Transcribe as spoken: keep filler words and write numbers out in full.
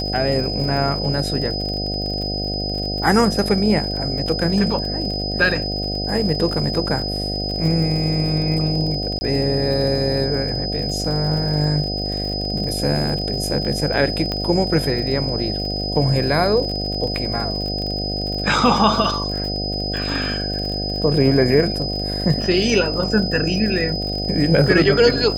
A ver, una, una suya. Ah, no, esa fue mía. Ah, me toca a mí. Ay. Dale. Ay, me toca, me toca. Mm, a ver, déjame pensar. Pensar, pensar, pensar. A ver, ¿qué, ¿cómo preferiría morir? ¿Congelado o quemado? Horrible, ¿cierto? Sí, las dos son terribles. Sí, pero yo creo que